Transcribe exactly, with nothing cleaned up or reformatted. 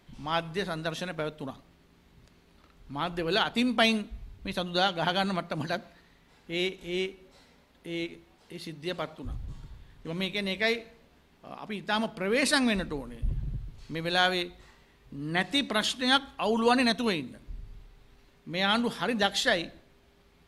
මාධ්‍ය සංදර්ශන පැවැත්වුණා. මාධ්‍යවල අතින් පයින් මේ සඳුදා ගහගන්න මට්ටමටත් ඒ ඒ ඒ ඒ සිද්ධියපත් වුණා. ඒක මේ කියන්නේ ඒකයි අපි ඊටාම ප්‍රවේශම් වෙන්නට ඕනේ. මේ වෙලාවේ නැති ප්‍රශ්නයක් අවුලවන්නේ නැතුව ඉන්න. මේ ආණ්ඩුව හරි දක්ෂයි